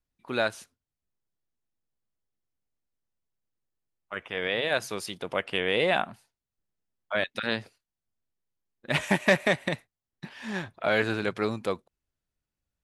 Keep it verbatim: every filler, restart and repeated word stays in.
Películas, para que vea, Sosito, para que vea. A ver, entonces. A ver, eso se le pregunto.